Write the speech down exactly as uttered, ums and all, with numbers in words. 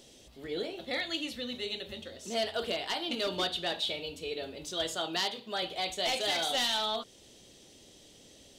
Really? Apparently he's really big into Pinterest. Man, okay, I didn't know much about Channing Tatum until I saw Magic Mike X X L. X X L.